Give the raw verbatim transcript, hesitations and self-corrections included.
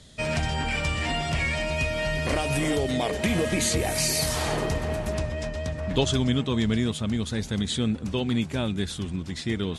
Radio Martí Noticias. doce un minuto, bienvenidos amigos a esta emisión dominical de sus noticieros